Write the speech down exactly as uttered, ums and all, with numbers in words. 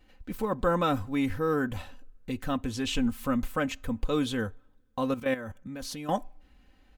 Before Burma, we heard a composition from French composer Olivier Messiaen.